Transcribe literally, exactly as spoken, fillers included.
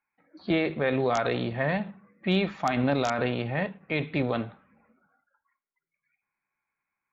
ये वैल्यू आ रही है, पी फाइनल आ रही है इक्यासी।